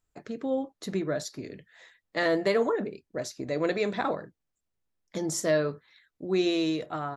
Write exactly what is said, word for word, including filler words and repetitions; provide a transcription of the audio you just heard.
people to be rescued, and they don't want to be rescued. They want to be empowered. And so we uh,